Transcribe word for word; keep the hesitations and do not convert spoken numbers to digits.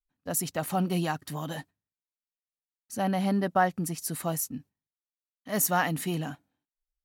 dass ich davongejagt wurde. Seine Hände ballten sich zu Fäusten. Es war ein Fehler.